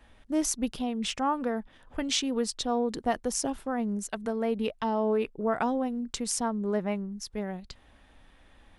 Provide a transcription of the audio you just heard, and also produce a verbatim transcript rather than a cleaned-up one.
This became stronger when she was told that the sufferings of the Lady Aoi were owing to some living spirit.